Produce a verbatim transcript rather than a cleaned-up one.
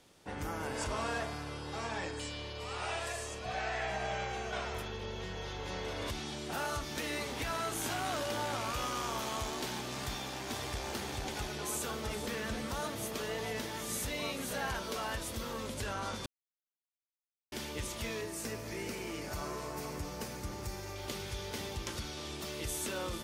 zwei, eins. I've been gone so long. It's only been months, but it seems that life's moved on. It's good to be home. It's so